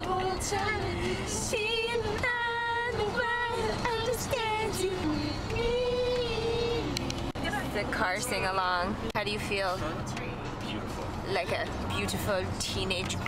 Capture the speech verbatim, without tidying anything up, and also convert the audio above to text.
The car sing along. How do you feel? Beautiful. Like a beautiful teenage